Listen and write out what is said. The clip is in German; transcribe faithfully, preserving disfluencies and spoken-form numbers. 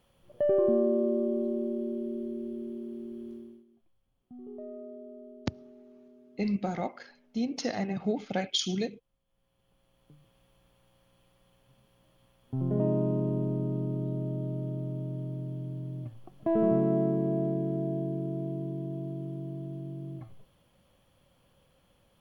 Im Barock diente eine Hofreitschule